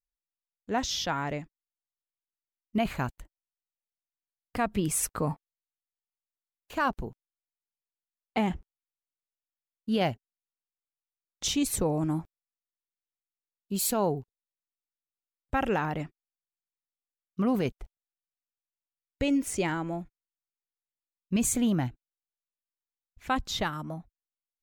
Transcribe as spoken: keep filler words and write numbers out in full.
Lasciare. Nechat. Capisco. Chápu. È. Je. Ci sono. Jsou. Parlare. Mluvit. Pensiamo. Myslíme. Facciamo.